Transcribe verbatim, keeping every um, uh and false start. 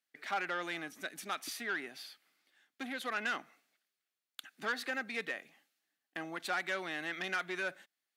They caught it early and it's not, it's not serious. But here's what I know. There's going to be a day in which I go in. It may not be the